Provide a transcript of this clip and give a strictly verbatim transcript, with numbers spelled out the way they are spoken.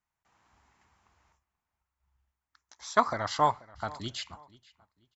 все хорошо отлично